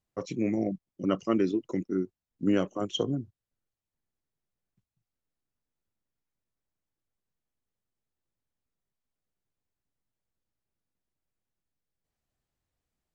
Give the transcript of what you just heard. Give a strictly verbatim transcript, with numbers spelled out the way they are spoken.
À partir du moment où on apprend des autres qu'on peut mieux apprendre soi-même.